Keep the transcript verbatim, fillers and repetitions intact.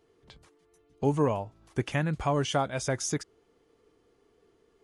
Overall, the Canon PowerShot S X six